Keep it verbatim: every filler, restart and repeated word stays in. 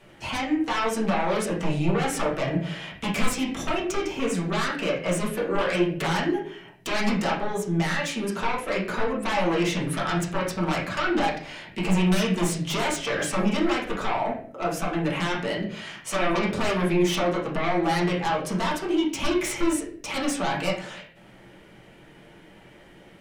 ten thousand dollars at the U S Open because he pointed his racket as if it were a gun during a doubles match. He was called for a code violation for unsportsmanlike conduct because he made this gesture. So he didn't like the call of something that happened. So a replay review showed that the ball landed out. So that's when he takes his tennis racket,